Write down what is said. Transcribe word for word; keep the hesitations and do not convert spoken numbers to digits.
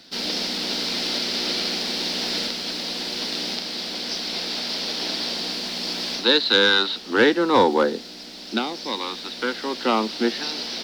This is Radio Norway. Now follows a special transmission